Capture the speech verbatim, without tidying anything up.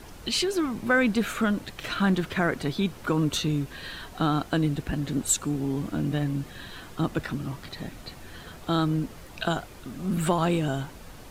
She was a very different kind of character. He'd gone to uh, an independent school and then uh, become an architect. Um, uh, via